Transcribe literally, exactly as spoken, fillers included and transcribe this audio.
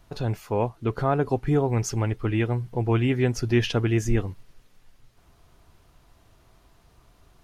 weiterhin vor, lokale Gruppierungen zu manipulieren, um Bolivien zu destabilisieren.